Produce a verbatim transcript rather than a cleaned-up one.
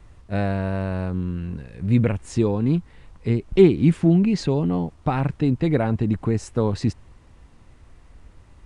ehm, vibrazioni e, e i funghi sono parte integrante di questo sistema.